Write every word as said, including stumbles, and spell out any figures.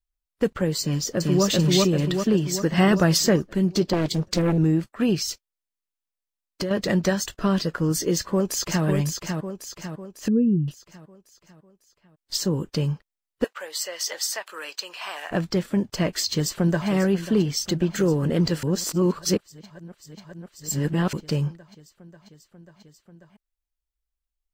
The process of washing sheared fleece with hair by soap and detergent to remove grease, dirt and dust particles is called scouring. three. Sorting. The process of separating hair of different textures from the hairy fleece to be drawn into force.